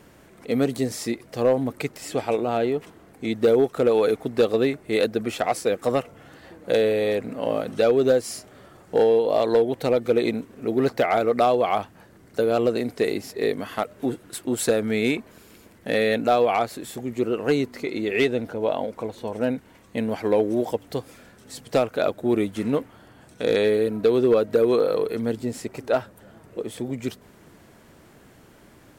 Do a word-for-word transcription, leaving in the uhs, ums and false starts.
emergency trauma kits waxa la dhahayo iyo daawo kale oo ay ku deeqday hay'adda bisha cas ee Qatar ee daawadaas oo loogu talagalay in lagu la tacaalo dhaawaca dagaalada inta ay maxaa uu saameeyay ee dhaawacaas isugu jira rayidka iyo ciidankaba aan kala soorneen in wax loogu qabto isbitaalka aan ku wareejino ee daawada waa daawo emergency kit ah oo isugu jirta